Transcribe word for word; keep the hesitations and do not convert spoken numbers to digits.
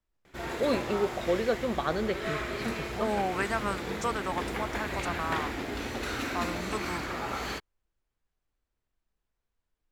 어 이거 거리가 좀 많은데 괜찮겠어? 어, 왜냐면 운전을 너가 두 번 탈 거잖아. 나는 운전도